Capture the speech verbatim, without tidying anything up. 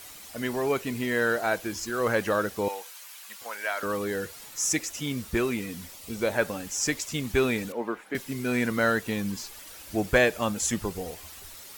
I mean, we're looking here at this Zero Hedge article you pointed out earlier. sixteen billion is the headline. sixteen billion, over fifty million Americans will bet on the Super Bowl.